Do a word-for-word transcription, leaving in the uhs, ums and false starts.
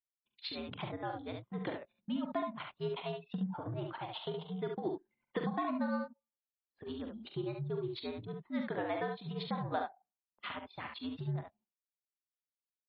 只看得到你的自个儿，没有办法揭开心头那块黑黑的布，怎么办呢？所以有一天，救力士就自个儿来到世界上了，他下决心了。